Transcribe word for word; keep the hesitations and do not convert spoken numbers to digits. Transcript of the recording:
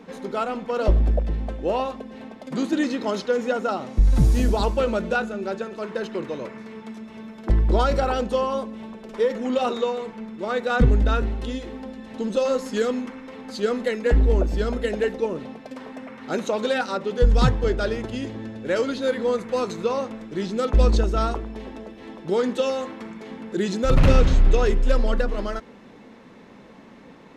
तुकाराम परब वो दुसरी जी कॉन्स्टिट्युएन्सी आसा ती वाळपय मतदारसंघाच्यान कॉन्टेस्ट करतलो. गोंयकारांचो एक उलो आसलो. गोंयकार म्हणटात की तुमचो सीएम सीएम कॅन्डिडेट कोण सीएम कॅन्डिडेट कोण आनी सगळे हातूंतल्यान वाट पळयताली की रेव्होल्युशनरी गोवन्स पक्ष जो रिजनल पक्ष आसा गोंयचो रिजनल पक्ष जो इतल्या मोठ्या प्रमाणात